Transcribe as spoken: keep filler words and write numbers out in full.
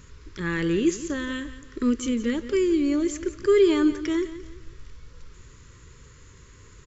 Алиса, у тебя появилась конкурентка.